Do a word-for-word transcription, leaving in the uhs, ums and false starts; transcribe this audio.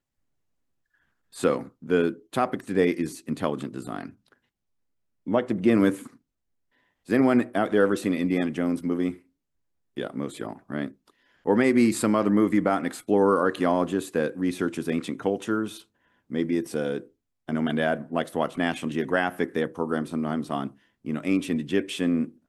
So the topic today is intelligent design. I'd like to begin with, has anyone out there ever seen an Indiana Jones movie? Yeah, most y'all, right? Or maybe some other movie about an explorer archaeologist that researches ancient cultures. Maybe it's a, I know my dad likes to watch National Geographic. They have programs sometimes on, you know, ancient Egyptian